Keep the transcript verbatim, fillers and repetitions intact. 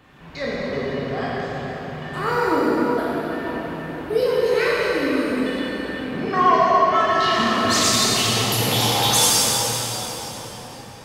Including that. Oh, we don't have any money. No money.